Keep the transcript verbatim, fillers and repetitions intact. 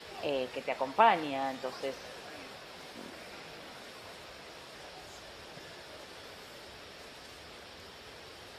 eh, que te acompaña. Entonces,